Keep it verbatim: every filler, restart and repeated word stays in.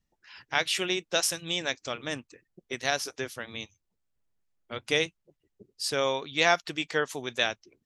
actually it doesn't mean actualmente. It has a different meaning. Okay, so you have to be careful with that.